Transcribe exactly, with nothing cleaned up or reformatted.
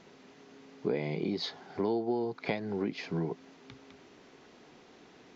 Where IS Lower Kent Ridge Road